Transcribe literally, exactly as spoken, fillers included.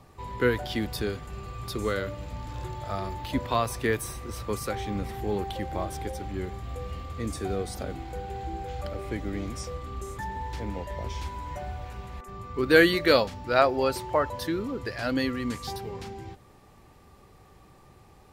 very cute to to wear. Uh, cute pockets. This whole section is full of cute pockets if you're into those type of figurines and more plush. Well, there you go. That was part two of the Anime Remix tour.